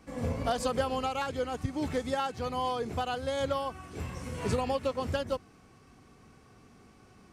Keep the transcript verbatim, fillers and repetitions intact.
Adesso abbiamo una radio e una tivù che viaggiano in parallelo e sono molto contento.